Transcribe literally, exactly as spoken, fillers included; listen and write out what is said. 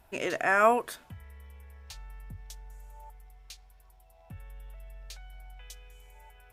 it out.